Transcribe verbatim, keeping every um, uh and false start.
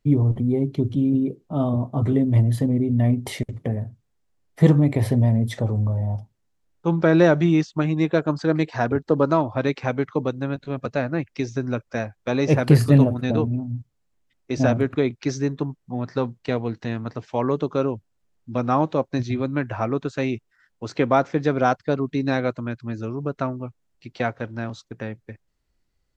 ये हो रही है क्योंकि अ, अगले महीने से मेरी नाइट शिफ्ट है। फिर मैं कैसे मैनेज करूंगा यार। तुम पहले अभी इस महीने का कम से कम एक हैबिट तो बनाओ। हर एक हैबिट को बनने में तुम्हें पता है ना इक्कीस दिन लगता है। पहले इस हैबिट इक्कीस को दिन तो होने लगता है दो। ना। इस हाँ। हैबिट को इक्कीस दिन तुम मतलब क्या बोलते हैं, मतलब फॉलो तो करो। बनाओ तो अपने जीवन में ढालो तो सही। उसके बाद फिर जब रात का रूटीन आएगा तो मैं तुम्हें जरूर बताऊंगा कि क्या करना है उसके टाइम पे।